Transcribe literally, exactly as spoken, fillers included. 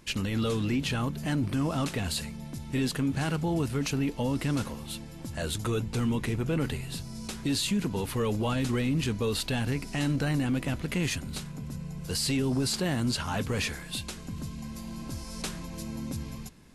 low leach out and no outgassing. It is compatible with virtually all chemicals, has good thermal capabilities, is suitable for a wide range of both static and dynamic applications. The seal withstands high pressures.